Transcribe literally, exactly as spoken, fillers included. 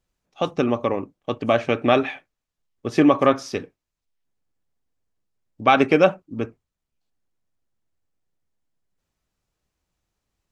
تحط المكرونه، تحط بقى شويه ملح، وتسيب المكرونه تتسلق. وبعد كده بت...